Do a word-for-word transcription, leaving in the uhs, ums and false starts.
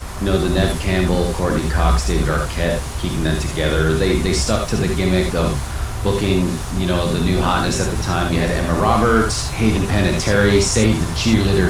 You know, the Neve Campbell, Courtney Cox, David Arquette, keeping them together. They they stuck to the gimmick of booking, you know, the new hotness at the time. You had Emma Roberts, Hayden Panettiere, Save the Cheerleader